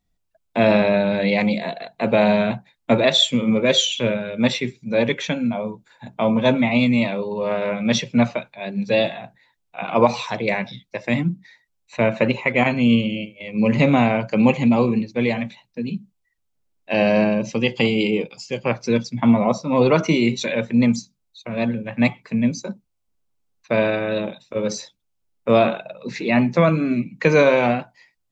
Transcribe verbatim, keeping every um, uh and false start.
آه يعني ابقى ما بقاش ما بقاش آه، ماشي في دايركشن، او او مغمي عيني، او آه، ماشي في نفق، يعني زي ابحر، يعني انت فاهم. ف- فدي حاجه يعني ملهمه، كان ملهم قوي بالنسبه لي يعني في الحته دي. آه صديقي صديقي واحد صديقي اسمه محمد عاصم، هو دلوقتي ش- في النمسا، شغال هناك في النمسا. ف... فبس هو في يعني طبعا كذا